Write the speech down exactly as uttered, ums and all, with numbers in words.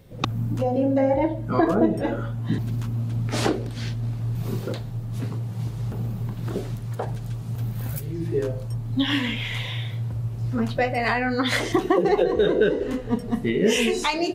Getting better? Oh, yeah. Okay. How do you feel? Much better, I don't know. Yes. I need